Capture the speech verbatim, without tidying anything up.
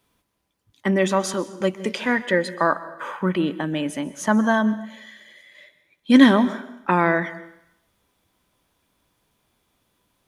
And there's also like, the characters are pretty amazing. Some of them, you know, are